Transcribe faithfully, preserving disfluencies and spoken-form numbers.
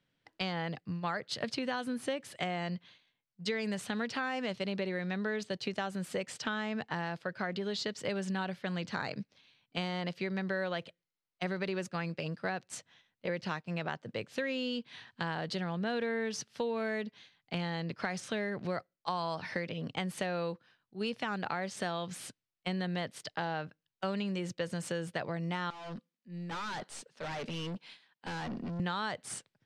and March of two thousand six. And during the summertime, if anybody remembers the two thousand six time uh, for car dealerships, it was not a friendly time. And if you remember, like everybody was going bankrupt. They were talking about the big three, uh, General Motors, Ford, and Chrysler were all hurting. And so we found ourselves in the midst of owning these businesses that were now not thriving, uh, not